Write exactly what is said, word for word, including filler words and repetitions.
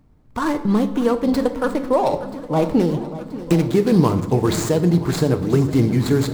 but might be open to the perfect role, like me. In a given month, over seventy percent of LinkedIn users